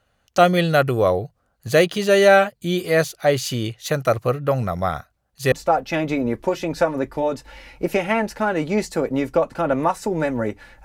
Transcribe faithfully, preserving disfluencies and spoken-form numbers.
तामिलनाडुआव जायखिजाया इ.एस.आइ.सि. सेन्टारफोर दं नामा जेराव start changing and you're pushing some of the chords. If your hand's kind of used to it and you've got kind of muscle memory,